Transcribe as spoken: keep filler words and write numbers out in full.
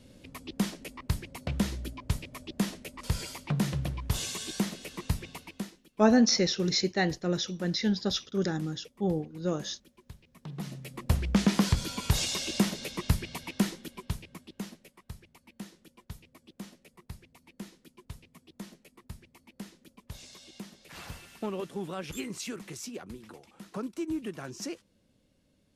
Poden ser sol·licitants de les subvencions dels programes u, dos, On ne retrouvera bien sûr que si, amigo. Continue de danser